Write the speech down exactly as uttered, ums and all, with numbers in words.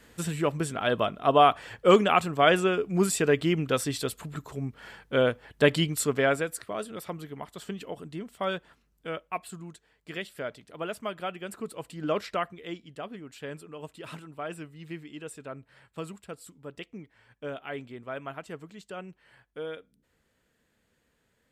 Das ist natürlich auch ein bisschen albern, aber irgendeine Art und Weise muss es ja da geben, dass sich das Publikum äh, dagegen zur Wehr setzt quasi, und das haben sie gemacht. Das finde ich auch in dem Fall äh, absolut gerechtfertigt. Aber lass mal gerade ganz kurz auf die lautstarken A E W-Chants und auch auf die Art und Weise, wie W W E das ja dann versucht hat zu überdecken, äh, eingehen, weil man hat ja wirklich dann äh,